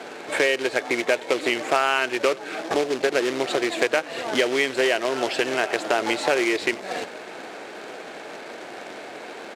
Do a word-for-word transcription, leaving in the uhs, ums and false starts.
fet les activitats pels infants i tot, molt content, la gent molt satisfeta, i avui ens deia, no, el mossèn en aquesta missa, diguéssim,